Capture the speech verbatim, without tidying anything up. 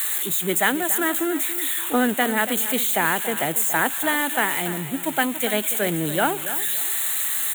Ich will es anders machen. Und dann habe ich gestartet als Butler bei einem Hypobankdirektor in New York.